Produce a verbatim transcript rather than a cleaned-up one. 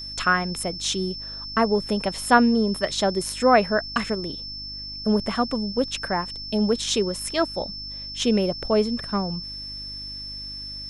time," said she, "I will think of some means that shall destroy her utterly." And with the help of witchcraft, in which she was skillful, she made a poisoned comb.